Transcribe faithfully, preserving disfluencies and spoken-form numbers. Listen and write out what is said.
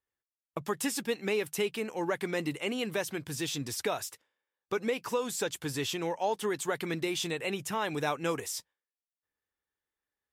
A participant may have taken or recommended any investment position discussed, but may close such position or alter its recommendation at any time without notice.